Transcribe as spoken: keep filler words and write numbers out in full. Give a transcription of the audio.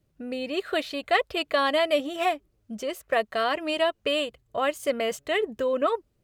मेरी खुशी का ठिकाना नहीं है जिस प्रकार मेरा पेट और सेमेस्टर दोनों